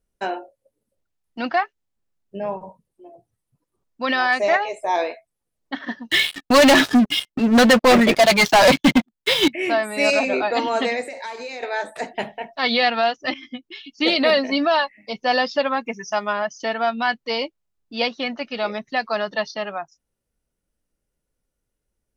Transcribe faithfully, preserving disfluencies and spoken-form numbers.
¿Nunca? No, no, Bueno, no sé acá, a qué sabe. bueno, no te puedo explicar a qué sabe. Sabe medio raro. Sí, como debe ser a hierbas. A hierbas. Sí, no, encima está la yerba que se llama yerba mate y hay gente que lo mezcla con otras yerbas.